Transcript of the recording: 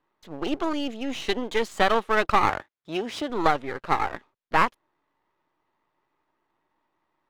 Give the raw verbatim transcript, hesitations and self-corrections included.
We believe you shouldn't just settle for a car. You should love your car. That's